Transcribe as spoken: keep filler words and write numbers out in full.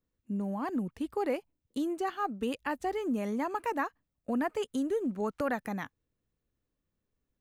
ᱱᱚᱶᱟ ᱱᱩᱛᱷᱤ ᱠᱚᱨᱮ ᱤᱧ ᱡᱟᱦᱟᱸ ᱵᱮᱼᱟᱹᱨᱤᱧ ᱧᱮᱞᱧᱟᱢ ᱟᱠᱟᱫᱟ ᱚᱱᱟᱛᱮ ᱤᱧ ᱫᱩᱧ ᱵᱚᱛᱚᱨ ᱟᱠᱟᱱᱟ ᱾